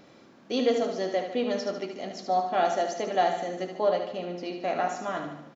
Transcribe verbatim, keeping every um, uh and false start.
Dealers observed that premiums for big and small cars have stabilized since the quota came into effect last month.